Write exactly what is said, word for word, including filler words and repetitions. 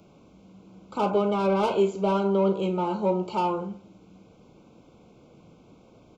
Carbonara is well known in my hometown.